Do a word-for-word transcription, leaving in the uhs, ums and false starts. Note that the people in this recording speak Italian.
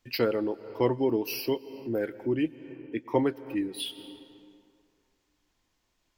C'erano Corvo Rosso, Mercury e Comet Kills.